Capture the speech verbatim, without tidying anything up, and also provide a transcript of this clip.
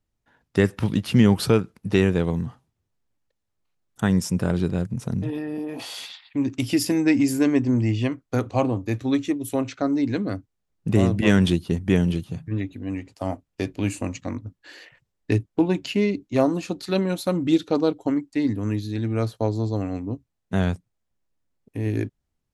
Deadpool iki mi yoksa Daredevil mı? Hangisini tercih ederdin sence? Ee, Şimdi ikisini de izlemedim diyeceğim. E, Pardon, Deadpool iki bu son çıkan değil değil mi? Değil, Aa, bir pardon. önceki, bir önceki. Önceki, bir önceki, tamam. Deadpool üç son çıkandı. Deadpool iki yanlış hatırlamıyorsam bir kadar komik değildi. Onu izleyeli biraz fazla zaman oldu. Evet.